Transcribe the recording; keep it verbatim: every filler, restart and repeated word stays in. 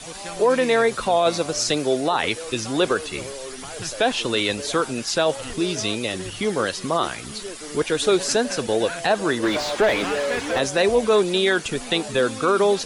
Ordinary cause of a single life is liberty, especially in certain self-pleasing and humorous minds, which are so sensible of every restraint as they will go near to think their girdles